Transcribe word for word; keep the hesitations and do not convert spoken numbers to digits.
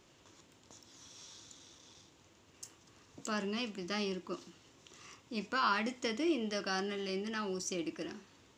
பாருங்கள் இப்படி தான் இருக்கும். இப்போ அடுத்தது இந்த கார்னர்லேருந்து நான் ஊசி எடுக்கிறேன்.